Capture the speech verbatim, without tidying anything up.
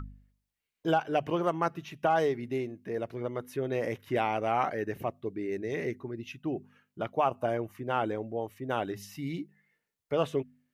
La, la programmaticità è evidente, la programmazione è chiara ed è fatto bene, e come dici tu, la quarta è un finale, è un buon finale, sì, però sono